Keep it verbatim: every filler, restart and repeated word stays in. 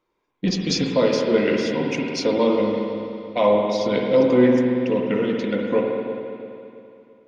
It specifies various objects allowing out the algorithm to operate in a prop.